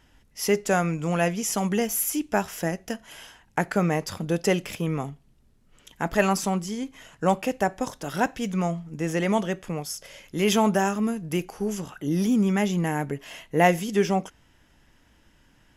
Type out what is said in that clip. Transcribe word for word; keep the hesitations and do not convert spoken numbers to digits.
Cet homme dont la vie semblait si parfaite à commettre de tels crimes. Après l'incendie, l'enquête apporte rapidement des éléments de réponse. Les gendarmes découvrent l'inimaginable, la vie de Jean-Claude